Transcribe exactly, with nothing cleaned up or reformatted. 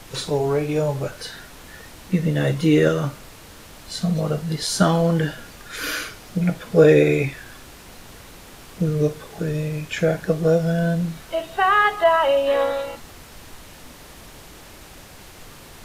this little radio, but give you an idea somewhat of the sound. I'm gonna play. We will play track eleven. If I die young.